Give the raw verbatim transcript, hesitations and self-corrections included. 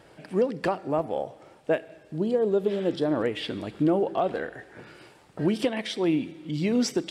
real gut level that we are living in a generation like no other. We can actually use the